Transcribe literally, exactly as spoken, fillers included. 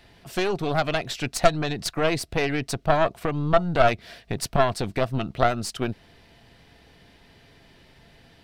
Field will have an extra ten minutes grace period to park from Monday. It's part of government plans to